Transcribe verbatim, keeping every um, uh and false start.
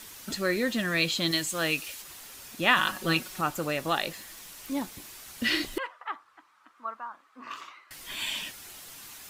to where your generation is like, yeah, like pot's a way of life. Yeah. What about it?